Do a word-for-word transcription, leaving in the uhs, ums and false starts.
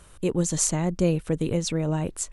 It was a sad day for the Israelites,